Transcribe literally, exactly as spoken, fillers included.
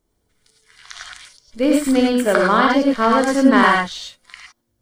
This needs a lighter color to match.